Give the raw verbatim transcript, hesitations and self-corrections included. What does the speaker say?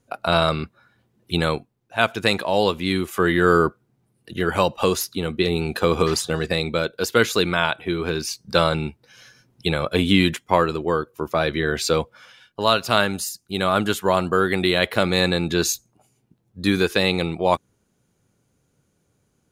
um, you know, have to thank all of you for your your help host, you know, being co-host and everything, but especially Matt, who has done, you know, a huge part of the work for five years. So a lot of times, you know, I'm just Ron Burgundy. I come in and just do the thing and walk